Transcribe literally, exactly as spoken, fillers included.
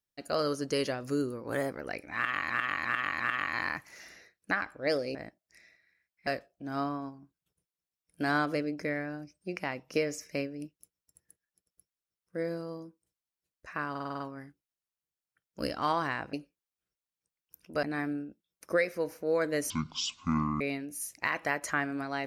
like, oh, it was a deja vu or whatever. Like, ah, not really. But, but no, no, baby girl, you got gifts, baby. Real power. We all have it. But I'm grateful for this experience at that time in my life.